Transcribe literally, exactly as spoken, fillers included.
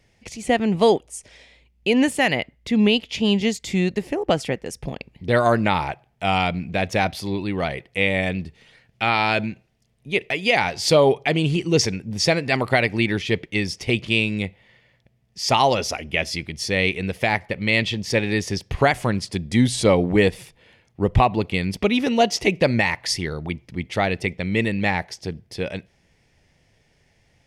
sixty-seven votes in the Senate to make changes to the filibuster at this point. There are not. Um, that's absolutely right. And um, yeah, yeah, so, I mean, he listen, the Senate Democratic leadership is taking solace, I guess you could say, in the fact that Manchin said it is his preference to do so with Republicans. But even let's take the max here. We we try to take the min and max to to.